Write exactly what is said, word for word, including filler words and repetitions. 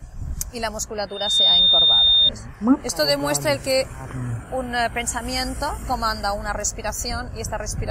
y la musculatura se ha encorvado. Esto demuestra el que un pensamiento comanda una respiración y esta respiración